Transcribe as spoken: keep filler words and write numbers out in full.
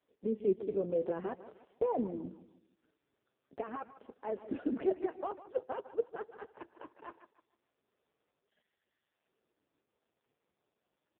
wie viele Kilometer hat denn gehabt, als du es gekauft hast?